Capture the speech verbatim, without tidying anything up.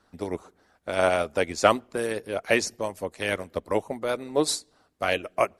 durch äh, der gesamte Eisenbahnverkehr unterbrochen werden muss, weil